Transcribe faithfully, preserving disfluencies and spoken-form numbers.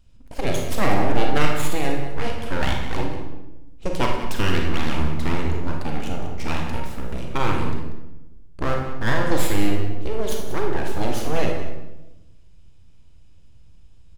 His toe did not stand quite correctly. He kept turning around, trying to look at his old jacket from behind. But all the same, he was wonderfully sweet.